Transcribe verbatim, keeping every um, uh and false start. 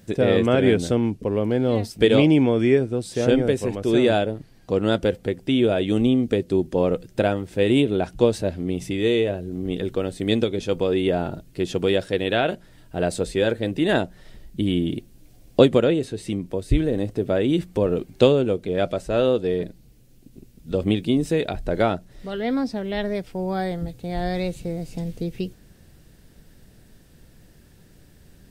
Está, Mario, son por lo menos Pero mínimo diez, doce años. Yo empecé a estudiar con una perspectiva y un ímpetu por transferir las cosas, mis ideas, mi, el conocimiento que yo podía que yo podía generar a la sociedad argentina, y hoy por hoy eso es imposible en este país por todo lo que ha pasado de dos mil quince hasta acá. Volvemos a hablar de fuga de investigadores y de científicos.